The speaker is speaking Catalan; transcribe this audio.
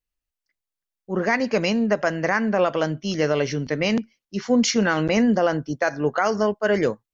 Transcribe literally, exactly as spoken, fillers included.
Orgànicament dependran de la plantilla de l'Ajuntament i funcionalment de l'entitat local del Perelló.